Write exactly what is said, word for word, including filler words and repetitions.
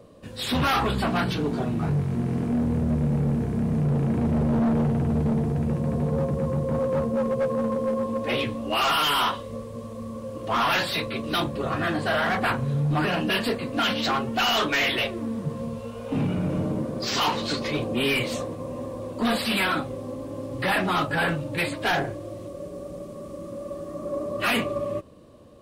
सुबह को सफा शुरू करूंगा। वाह, बाहर से कितना पुराना नजर आ रहा था मगर अंदर से कितना शानदार महल है। साफ सुथरी मेज, कुर्सियां, गर्मा गर्म बिस्तर।